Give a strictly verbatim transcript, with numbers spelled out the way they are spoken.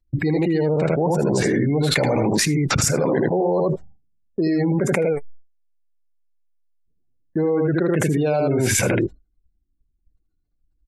tiene que llevar otra cosa, no sé, unos camaroncitos a lo mejor, eh, un pescado. Yo, yo creo que sería lo necesario.